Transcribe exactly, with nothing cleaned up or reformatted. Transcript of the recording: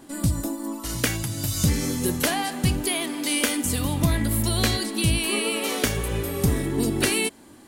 The perfect ending to a wonderful year will be